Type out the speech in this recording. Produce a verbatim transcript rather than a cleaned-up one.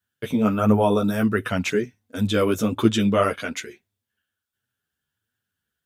working on Ngunnawal and Ngambri country, and Joe is on Kujungbara country.